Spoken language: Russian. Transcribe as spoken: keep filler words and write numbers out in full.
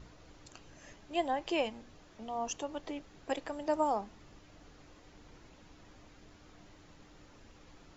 Не, ну окей, но что бы ты порекомендовала?